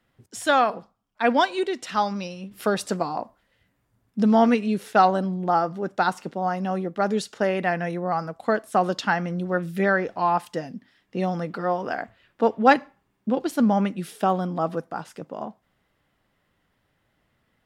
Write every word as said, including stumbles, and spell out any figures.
So I want you to tell me, first of all, the moment you fell in love with basketball. I know your brothers played. I know you were on the courts all the time, and you were very often the only girl there. But what what was the moment you fell in love with basketball?